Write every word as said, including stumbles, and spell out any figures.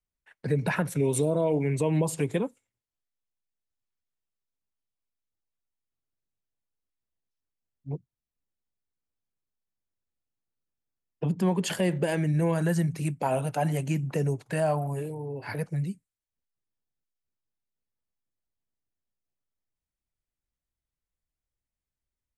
بتمتحن في الوزاره ونظام مصري كده؟ طب انت ما كنتش خايف بقى من ان هو لازم تجيب درجات عاليه جدا وبتاع و- وحاجات من دي؟